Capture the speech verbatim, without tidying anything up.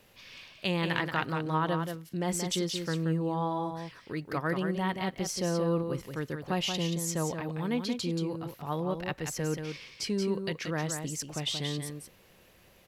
And, and I've gotten, I've gotten a lot, lot of messages from you all regarding, regarding that episode with further questions. questions. So, so I wanted, I wanted to do a follow-up episode to address, address these questions. questions.